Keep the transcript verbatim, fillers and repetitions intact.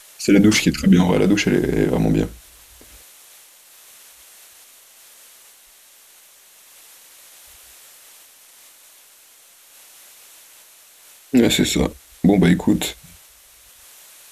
C'est la douche qui est très bien, ouais, la douche elle est vraiment bien. Ouais, c'est ça. Bon bah écoute,